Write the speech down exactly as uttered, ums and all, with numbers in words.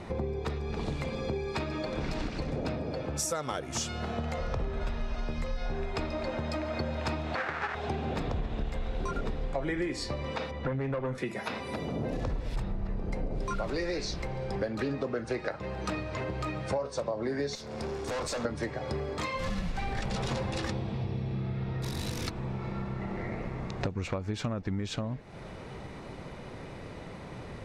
Samaris. Pavlidis, benvindo ao Benfica. Pavlidis, benvindo ao Benfica. Forza Pavlidis, forza Benfica. Θα προσπαθήσω να τιμήσω